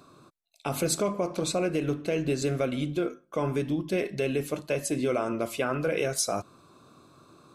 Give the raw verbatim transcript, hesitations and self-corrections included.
Affrescò quattro sale dell'Hôtel des Invalides con vedute delle fortezze di Olanda, Fiandre e Alsazia.